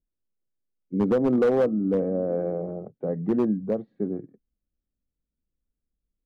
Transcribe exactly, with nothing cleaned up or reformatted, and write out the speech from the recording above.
النظام اللي هو ال- تأجلي الدرس.